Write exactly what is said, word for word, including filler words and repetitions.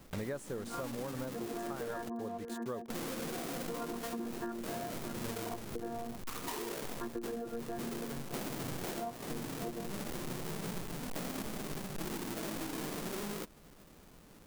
And I guess there was some ornamental tie-up for the stroke.